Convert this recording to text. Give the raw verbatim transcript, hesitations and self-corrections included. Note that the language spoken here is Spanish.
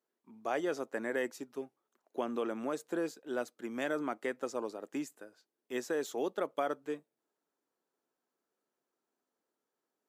vayas a tener éxito cuando le muestres las primeras maquetas a los artistas. Esa es otra parte